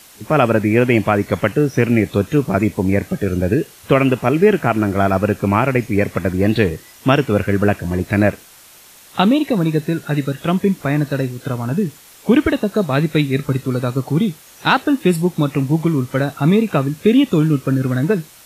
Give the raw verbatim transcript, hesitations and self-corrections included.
பால் அவரது இருதயம் பாதிக்கப்பட்டு சிறுநீர் தொற்று பாதிப்பும் ஏற்பட்டிருந்தது. தொடர்ந்து பல்வேறு காரணங்களால் அவருக்கு மாரடைப்பு ஏற்பட்டது என்று மருத்துவர்கள் விளக்கம் அளித்தனர். அமெரிக்க வணிகத்தில் அதிபர் டிரம்பின் பயண தடை உத்தரவானது குறிப்பிடத்தக்க பாதிப்பை ஏற்படுத்தியுள்ளதாக கூறி ஆப்பிள், பேஸ்புக் மற்றும் கூகுள் உட்பட அமெரிக்காவில் பெரிய தொழில்நுட்ப நிறுவனங்கள்